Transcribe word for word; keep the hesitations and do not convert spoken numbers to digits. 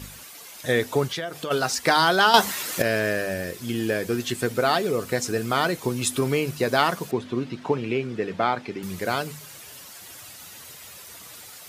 Eh, concerto alla Scala eh, il dodici febbraio, l'Orchestra del Mare con gli strumenti ad arco costruiti con i legni delle barche dei migranti.